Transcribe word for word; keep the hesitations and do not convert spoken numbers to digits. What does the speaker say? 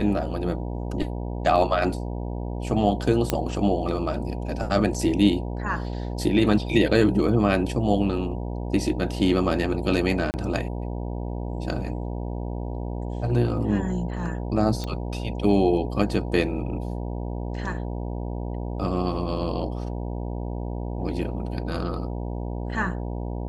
เป็นหนังมันจะแบบยาวประมาณชั่วโมงครึ่งสองชั่วโมงอะไรประมาณนี้แต่ถ้าเป็นซีรีส์ค่ะซีรีส์มันเฉลี่ยก็จะอยู่ประมาณชั่วโมงหนึ่งสี่สิบนาทีประมาณนี้มันก็เลยไม่นานเท่าไหร่ใช่ถ้าเรื่องใช่ค่ะล่าสุดที่ดูก็จะเป็นค่ะเออโอ้เยอะเหมือนกันนะค่ะ